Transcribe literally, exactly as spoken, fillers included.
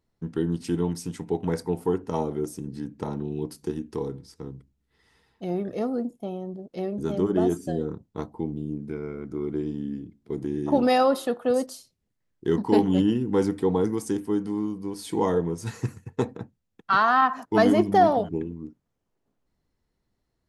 me permitiram me sentir um pouco mais confortável, assim, de estar num outro território, sabe? Eu, eu entendo, eu Mas entendo adorei, assim, bastante. a, a comida, adorei poder. Comeu chucrute? Eu comi, mas o que eu mais gostei foi do, dos shawarmas. Ah, Comi mas uns muito então, bons.